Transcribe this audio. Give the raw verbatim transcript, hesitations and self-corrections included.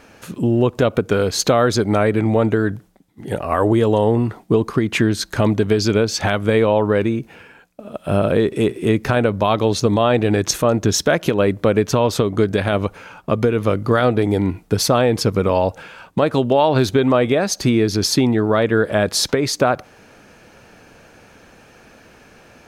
looked up at the stars at night and wondered, you know, are we alone? Will creatures come to visit us? Have they already? Uh, it, it kind of boggles the mind, and it's fun to speculate, but it's also good to have a, a bit of a grounding in the science of it all. Michael Wall has been my guest. He is a senior writer at space dot com.